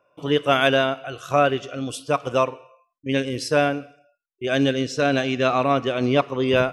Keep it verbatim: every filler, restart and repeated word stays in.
أطلق على الخارج المستقذر من الإنسان، لأن الإنسان إذا أراد أن يقضي